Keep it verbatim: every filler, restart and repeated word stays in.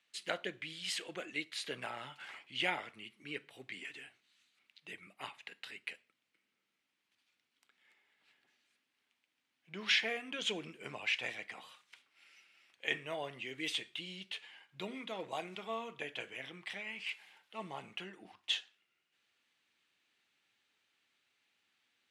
dat de bies op het laatste na jaar niet meer probeerde, dem af te trekken. Du scheen de zon immer sterker. En na een gewisse tijd dong der wanderer, dat de warm kreeg, der mantel uit.